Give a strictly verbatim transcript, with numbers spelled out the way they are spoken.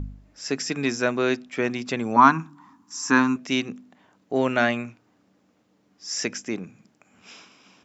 sixteen December twenty twenty one, seventeen O nine sixteen